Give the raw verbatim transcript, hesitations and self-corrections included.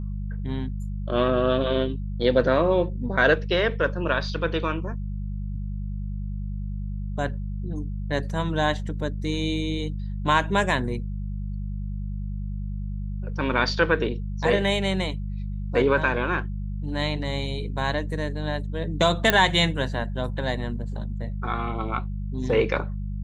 हम्म। अ, ये बताओ, भारत के प्रथम राष्ट्रपति कौन था? प- प्रथम राष्ट्रपति महात्मा गांधी। प्रथम राष्ट्रपति? अरे सही। नहीं नहीं नहीं। सही बता रहे हो प्रथम। ना? नहीं नहीं, भारत के प्रथम राष्ट्रपति डॉक्टर राजेंद्र प्रसाद, डॉक्टर राजेंद्र प्रसाद थे। हाँ, सही हम्म। कहा।